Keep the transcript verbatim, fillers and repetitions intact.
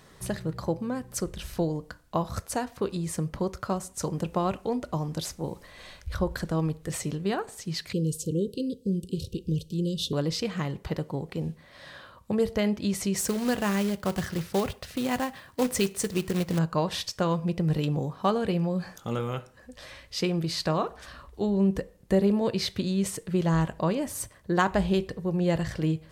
Herzlich willkommen zu der Folge achtzehn von unserem Podcast «Sonderbar und anderswo». Ich hocke hier mit der Silvia, sie ist Kinesiologin und ich bin Martina, schulische Heilpädagogin. Und wir führen unsere Sommerreihe gerade ein bisschen fortführen und sitzen wieder mit einem Gast hier, mit dem Remo. Hallo Remo. Hallo. Schön, bist du da. Und der Remo ist bei uns, weil er auch ein Leben hat, das wir ein bisschen